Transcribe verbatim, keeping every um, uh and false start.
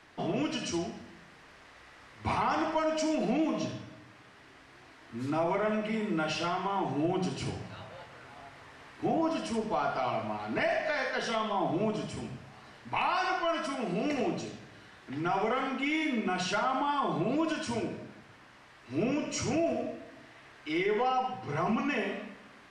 હું જ છું, ભાન પણ છું હું જ, નવરંગી નશામાં હું જ છું, હું જ છું પાતાળમાં ને કહેકશામાં હું જ છું, ભાન પણ છું હું જ, નવરંગી નશામાં હું જ છું, હું છું એવા ભ્રમને